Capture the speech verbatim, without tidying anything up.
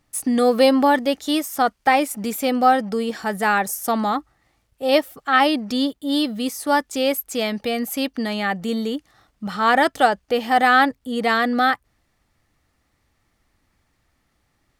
नोभेम्बरदेखि सत्ताइस डिसेम्बर दुई हजारसम्म एफआइडिई विश्व चेस च्याम्पियनसिप नयाँ दिल्ली, भारत र तेहरान, इरानमा